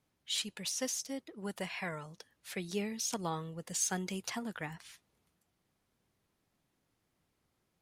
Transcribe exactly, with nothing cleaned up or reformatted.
She persisted with the "Herald" for years along with the "Sunday Telegraph".